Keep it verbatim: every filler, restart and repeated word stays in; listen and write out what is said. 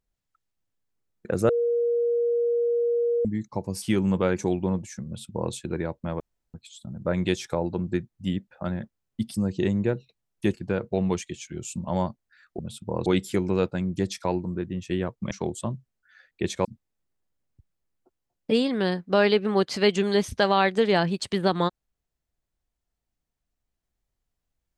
Ya zaten büyük kafası yılını belki olduğunu düşünmesi bazı şeyleri yapmaya başlamak için. Hani ben geç kaldım de, deyip hani ikindeki engel geçi de bomboş geçiriyorsun ama o mesela bazı o iki yılda zaten geç kaldım dediğin şeyi yapmış olsan geç kaldım. Değil mi? Böyle bir motive cümlesi de vardır ya hiçbir zaman